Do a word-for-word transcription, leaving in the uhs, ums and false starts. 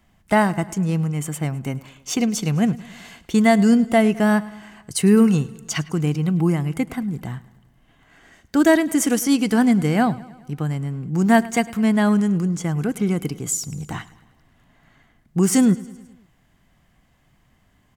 따 같은 예문에서 사용된 시름시름은 비나 눈 따위가 조용히 자꾸 내리는 모양을 뜻합니다. 또 다른 뜻으로 쓰이기도 하는데요. 이번에는 문학작품에 나오는 문장으로 들려드리겠습니다. 무슨